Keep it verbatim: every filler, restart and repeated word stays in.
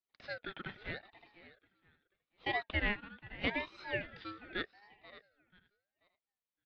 それから話を聞いて。